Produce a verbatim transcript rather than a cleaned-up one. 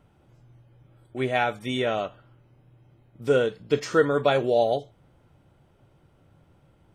We have the uh, the the trimmer by Wahl.